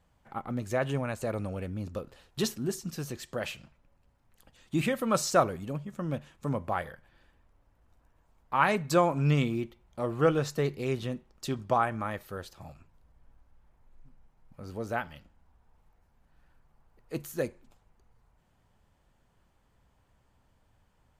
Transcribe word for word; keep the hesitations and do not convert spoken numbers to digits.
I'm exaggerating when I say I don't know what it means, but just listen to this expression. You hear from a seller. You don't hear from a, from a buyer. I don't need a real estate agent to buy my first home. What does, what does that mean? It's like,